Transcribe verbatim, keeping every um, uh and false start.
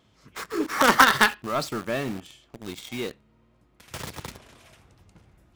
Russ Revenge. Holy shit.